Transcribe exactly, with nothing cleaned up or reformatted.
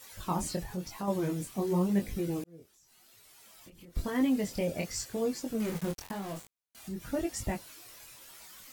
cost of hotel rooms along the Camino routes. If you're planning to stay exclusively in hotels, you could expect